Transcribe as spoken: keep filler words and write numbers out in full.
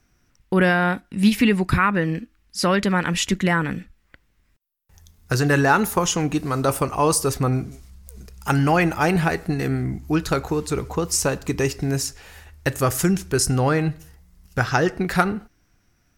Oder wie viele Vokabeln sollte man am Stück lernen? Also in der Lernforschung geht man davon aus, dass man an neuen Einheiten im Ultrakurz- oder Kurzzeitgedächtnis etwa fünf bis neun behalten kann.